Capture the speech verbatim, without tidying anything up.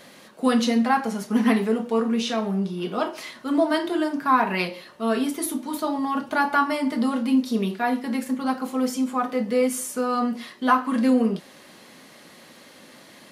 concentrată, să spunem, la nivelul părului și a unghiilor, în momentul în care este supusă unor tratamente de ordin chimic, adică, de exemplu, dacă folosim foarte des lacuri de unghi,